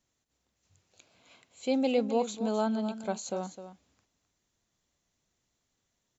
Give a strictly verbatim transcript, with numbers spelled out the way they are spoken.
фэмили бокс милана некрасова